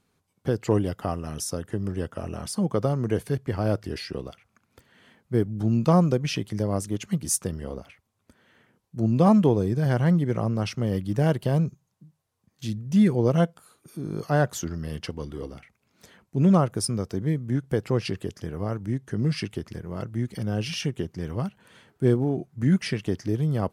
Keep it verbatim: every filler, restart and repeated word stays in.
petrol yakarlarsa, kömür yakarlarsa o kadar müreffeh bir hayat yaşıyorlar. Ve bundan da bir şekilde vazgeçmek istemiyorlar. Bundan dolayı da herhangi bir anlaşmaya giderken ciddi olarak e, ayak sürmeye çabalıyorlar. Bunun arkasında tabii büyük petrol şirketleri var, büyük kömür şirketleri var, büyük enerji şirketleri var ve bu büyük şirketlerin yaptığı